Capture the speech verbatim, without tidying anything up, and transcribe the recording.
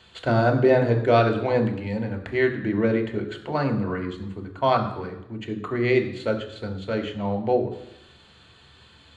This time Ben had got his wind again and appeared to be ready to explain the reason for the conflict which had created such a sensation on board.